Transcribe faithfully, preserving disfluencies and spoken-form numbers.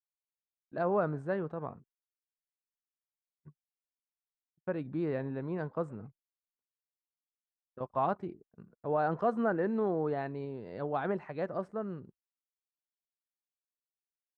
لأ هو مش زيه طبعًا. فرق كبير يعني لامين أنقذنا. توقعاتي هو أنقذنا لإنه يعني هو عامل حاجات أصلًا